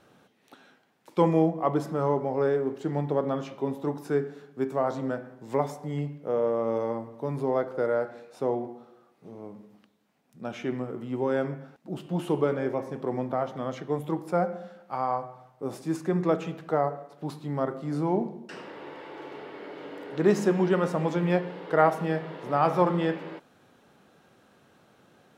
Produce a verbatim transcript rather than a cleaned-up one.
K tomu, aby jsme ho mohli přimontovat na naši konstrukci, vytváříme vlastní konzole, které jsou naším vývojem uspůsobeny vlastně pro montáž na naše konstrukce, a stiskem tlačítka spustím markízu, kdy si můžeme samozřejmě krásně znázornit